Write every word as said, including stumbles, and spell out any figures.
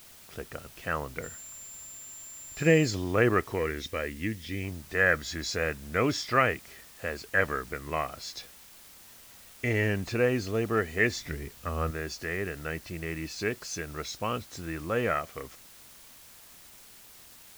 Click on Calendar. Today's labor quote is by Eugene Debs, who said, "No strike has ever been lost." In today's labor history, on this date in nineteen eighty-six, in response to the layoff of